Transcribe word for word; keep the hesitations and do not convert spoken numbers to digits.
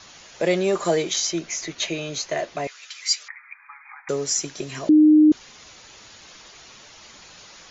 But a new college seeks to change that by reducing those seeking help.